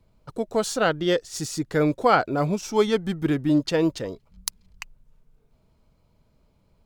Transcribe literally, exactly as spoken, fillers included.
akokosrade sisikanko a n'ahosuo yɛ bibire bi nkyɛnkyɛn.